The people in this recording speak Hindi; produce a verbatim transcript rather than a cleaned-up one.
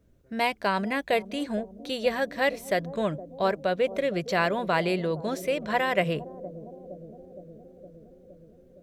मैं कामना करती हूँ कि यह घर सद्गुण और पवित्र विचारों वाले लोगों से भरा रहे।